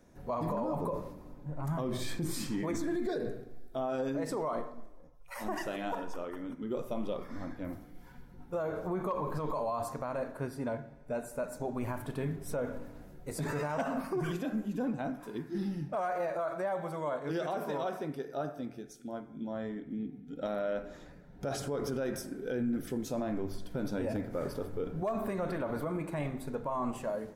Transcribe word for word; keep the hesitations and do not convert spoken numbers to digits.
Well, I've got... I've got uh-huh. Oh, should you? Well, it's really good. Uh, it's all right. I'm staying out of this argument. We've got a thumbs up from behind the camera. So we've got because we've got to ask about it because you know that's that's what we have to do. So it's a good album. you don't you don't have to. All right, yeah, all right, the album was all right. Was yeah, I think I think it I think it's my my uh, best work to date in, from some angles. Depends how you yeah. think about stuff. But one thing I do love is when we came to the Barn show,